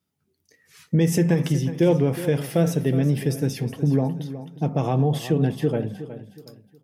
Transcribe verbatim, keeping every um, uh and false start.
Mais cet inquisiteur doit faire face à des manifestations troublantes, apparemment surnaturelles.